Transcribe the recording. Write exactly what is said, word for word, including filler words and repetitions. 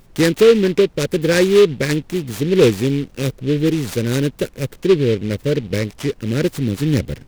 کینژو منٹو پتہٕ درٛایہِ بینکٕکۍ زٕ مُلٲزِم اکھ وُہ وُہُر زنانہٕ تہٕ اکھ ترٛہ وُہُر نفر بینک چہِ عمارژ منٛزٕ نٮ۪بر